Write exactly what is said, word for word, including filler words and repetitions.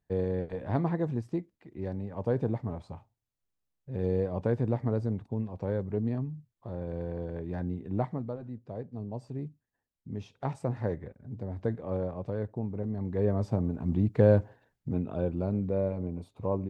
آه، اهم حاجه في الستيك يعني قطعيه اللحمه نفسها. آه، قطعيه اللحمه لازم تكون قطعيه بريميوم. آه، يعني اللحمه البلدي بتاعتنا المصري مش احسن حاجه. انت محتاج آه، قطعيه تكون بريميوم، جايه مثلا من امريكا، من ايرلندا، من استراليا.